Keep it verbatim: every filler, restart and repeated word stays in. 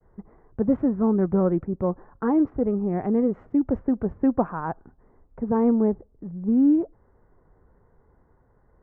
But this is vulnerability, people. I am sitting here, and it is super, super, super hot, because I am with the